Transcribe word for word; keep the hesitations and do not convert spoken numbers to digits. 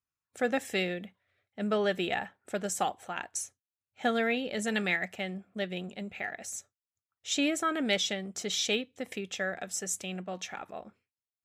for the food, and Bolivia for the salt flats. Hillary is an American living in Paris. She is on a mission to shape the future of sustainable travel.